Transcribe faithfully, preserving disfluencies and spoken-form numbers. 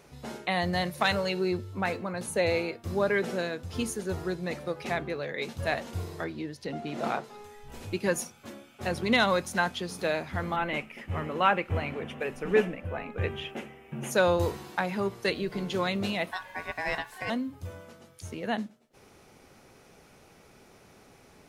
And then finally, we might want to say, what are the pieces of rhythmic vocabulary that are used in bebop? Because as we know, it's not just a harmonic or melodic language, but it's a rhythmic language. So I hope that you can join me. I think it's fun. See you then.